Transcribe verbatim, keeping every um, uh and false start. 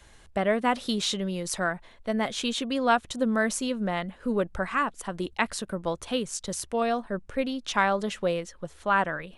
Better that he should amuse her than that she should be left to the mercy of men who would perhaps have the execrable taste to spoil her pretty childish ways with flattery.